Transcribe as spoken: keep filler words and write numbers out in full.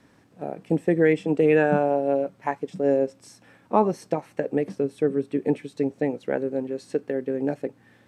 uh, configuration data, package lists, all the stuff that makes those servers do interesting things rather than just sit there doing nothing.